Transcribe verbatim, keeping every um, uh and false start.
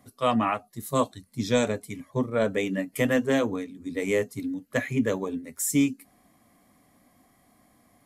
مع اتفاق التجارة الحرة بين كندا والولايات المتحدة والمكسيك